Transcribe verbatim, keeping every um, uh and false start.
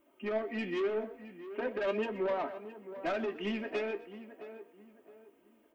qui ont eu lieu ces derniers mois dans l'Église et